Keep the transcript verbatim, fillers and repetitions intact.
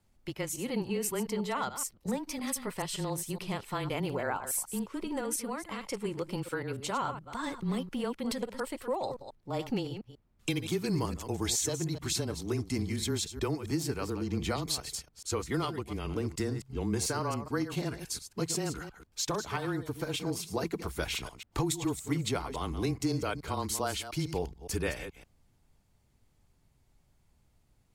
Because you didn't use LinkedIn Jobs. LinkedIn has professionals you can't find anywhere else, including those who aren't actively looking for a new job, but might be open to the perfect role, like me. In a given month, over seventy percent of LinkedIn users don't visit other leading job sites. So if you're not looking on LinkedIn, you'll miss out on great candidates, like Sandra. Start hiring professionals like a professional. Post your free job on linkedin dot com slash people today.